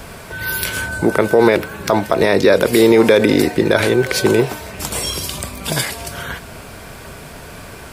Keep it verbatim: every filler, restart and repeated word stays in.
bukan pomade, tempatnya aja, tapi ini udah dipindahin ke sini. Nah,